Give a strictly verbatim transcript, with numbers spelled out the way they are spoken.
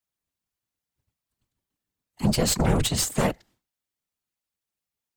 And just notice that